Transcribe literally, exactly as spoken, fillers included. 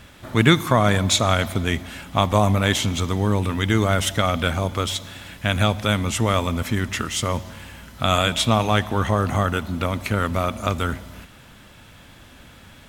We do cry and sigh for the abominations of the world, and we do ask God to help us and help them as well in the future. So uh, it's not like we're hard-hearted and don't care about other